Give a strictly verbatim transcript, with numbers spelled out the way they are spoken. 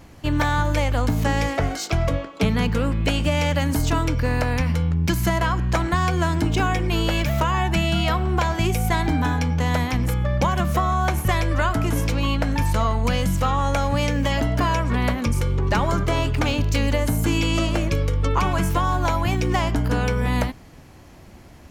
My little fish, and I grew bigger and stronger to set out on a long journey far beyond valleys and mountains, waterfalls and rocky streams, always following the currents that will take me to the sea, always following the current.